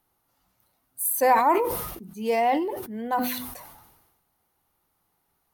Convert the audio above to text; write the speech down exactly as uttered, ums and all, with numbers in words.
سعر ديال النفط.